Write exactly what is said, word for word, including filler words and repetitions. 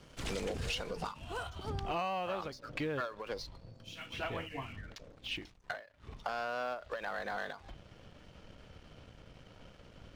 and then we'll push into that. Oh, that was a good. Or what is? Shoot that one you want. Shoot. All right. Uh, right now, right now, right now.